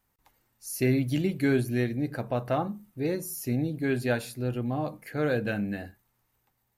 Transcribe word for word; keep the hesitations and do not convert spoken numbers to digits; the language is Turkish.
Sevgili gözlerini kapatan ve seni gözyaşlarıma kör eden ne?